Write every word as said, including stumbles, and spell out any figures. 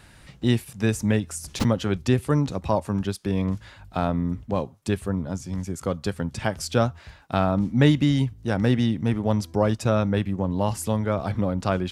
If this makes too much of a difference, apart from just being, um, well, different, as you can see, it's got different texture. Um, maybe, yeah, maybe maybe one's brighter, maybe one lasts longer. I'm not entirely